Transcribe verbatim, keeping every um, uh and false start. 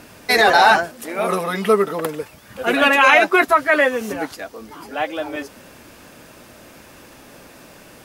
ఇంట్లో పెట్టుకోండి ఆయన కూడా తొక్కలేదండి బ్లాక్